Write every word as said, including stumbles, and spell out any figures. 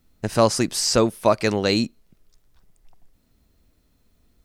I fell asleep so fucking late.